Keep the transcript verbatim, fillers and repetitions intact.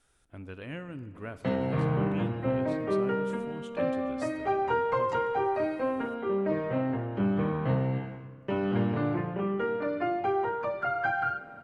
and that Aaron Graffin has been here since I was forced into this thing.